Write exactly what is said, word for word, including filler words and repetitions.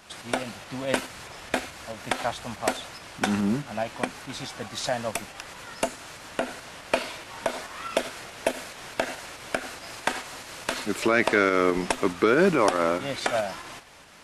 three and two eight of the custom hatch. Mm-hmm. And I con this is the design of it. It's like a, a bird or a... Yes, uh,